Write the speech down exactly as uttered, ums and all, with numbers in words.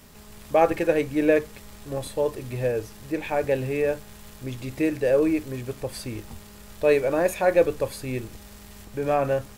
بعد كده هيجيلك مواصفات الجهاز، دي الحاجة اللي هي مش ديتيلد قوي، مش بالتفصيل. طيب انا عايز حاجة بالتفصيل، بمعنى